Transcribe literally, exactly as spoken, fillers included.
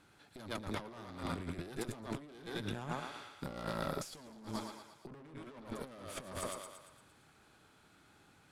egentligen Paulaner-bryggeriet. Ja. Som, och då vill de överföra